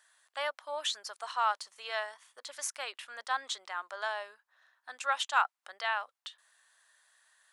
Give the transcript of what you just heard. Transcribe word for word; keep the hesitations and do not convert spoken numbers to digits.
They are portions of the heart of the earth that have escaped from the dungeon down below, and rushed up and out.